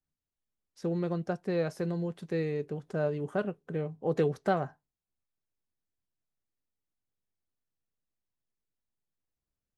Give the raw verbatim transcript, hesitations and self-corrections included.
Según me contaste, hace no mucho te, te gusta dibujar, creo, o te gustaba.